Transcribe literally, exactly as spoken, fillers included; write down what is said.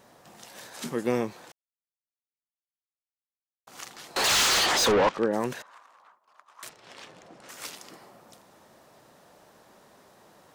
We're gonna so walk around.